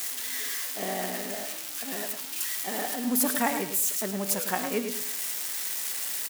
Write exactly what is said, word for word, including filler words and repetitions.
المتقاعد المتقاعد